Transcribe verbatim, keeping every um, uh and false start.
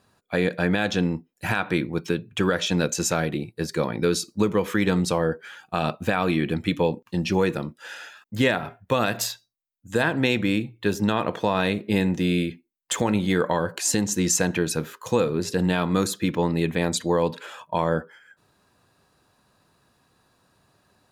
I, I imagine, happy with the direction that society is going. Those liberal freedoms are uh, valued and people enjoy them. Yeah, but that maybe does not apply in the twenty-year arc since these centers have closed, and now most people in the advanced world are